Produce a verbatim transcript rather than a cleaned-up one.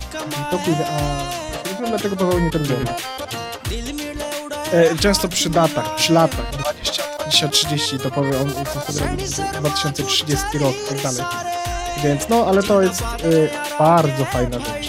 To a dlatego Paweł nie ten dom. E, często przy datach, przy latach, dwadzieścia, dwadzieścia, trzydzieści, to powie on, co wtedy robi, dwa tysiące trzydziesty rok i tak dalej. Więc no, ale to jest y, bardzo fajna rzecz.